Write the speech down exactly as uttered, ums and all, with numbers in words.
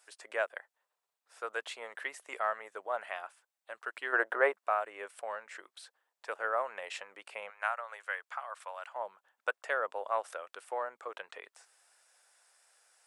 together, so that she increased the army the one half, and procured a great body of foreign troops, till her own nation became not only very powerful at home, but terrible also to foreign potentates.